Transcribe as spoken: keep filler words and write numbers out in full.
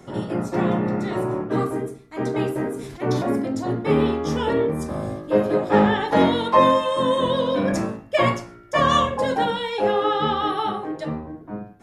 He instructors, parsons and masons and hospital matrons. If you have a boat, get down to the yard.